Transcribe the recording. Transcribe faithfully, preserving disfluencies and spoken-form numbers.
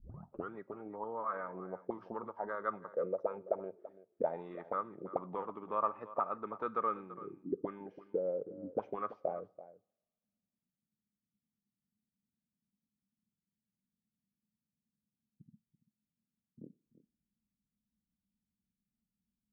كمان يكون اللي هو يعني ما فيهوش برضه حاجة جنبك، يعني مثلًا أنت م يعني فاهم، أنت بتدوّر برضه بتدوّر على حتّة على قد ما تقدر إن يكون مش ما فيهاش منافسة يعني.